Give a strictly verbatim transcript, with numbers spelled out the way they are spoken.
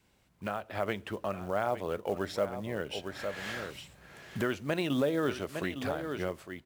not having to unravel it over seven years. Over seven years. There's many layers of free time. You have free